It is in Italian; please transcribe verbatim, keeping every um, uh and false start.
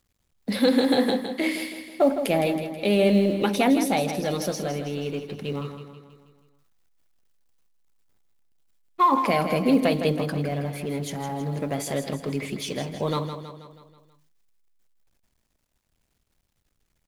Ok, ehm, ma che anno sei? Scusa, non so se l'avevi detto prima. Ah, ok, ok, quindi fai in tempo a cambiare alla fine, cioè non dovrebbe essere troppo difficile, o no?